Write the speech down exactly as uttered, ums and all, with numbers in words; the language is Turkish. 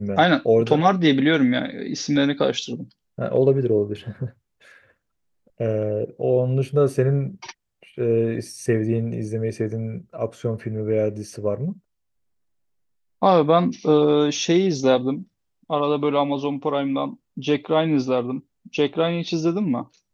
Ben Aynen. orada Tomar diye biliyorum ya. İsimlerini karıştırdım. ha, olabilir olabilir. Ee, onun dışında senin e, sevdiğin, izlemeyi sevdiğin aksiyon filmi veya dizisi var mı? Abi ben e, şeyi izlerdim. Arada böyle Amazon Prime'dan Jack Ryan izlerdim. Jack Ryan'ı hiç izledin mi?